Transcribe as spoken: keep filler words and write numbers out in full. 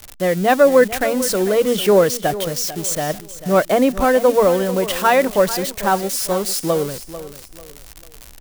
"There never were trains so late as yours, Duchess," he said, "nor any part of the world in which hired horses travel so slowly."